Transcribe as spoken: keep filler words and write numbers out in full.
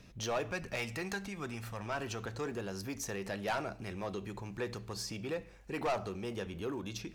Joypad è il tentativo di informare i giocatori della Svizzera italiana nel modo più completo possibile riguardo media videoludici